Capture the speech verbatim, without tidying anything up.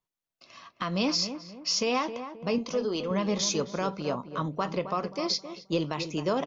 A més, Seat va introduir una versió pròpia amb quatre portes i el bastidor